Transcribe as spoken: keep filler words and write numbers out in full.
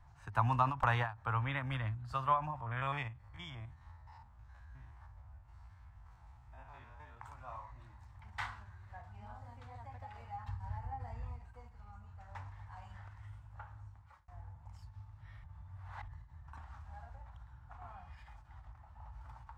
Se está montando para allá. Pero miren, miren, nosotros vamos a ponerlo bien. Bien.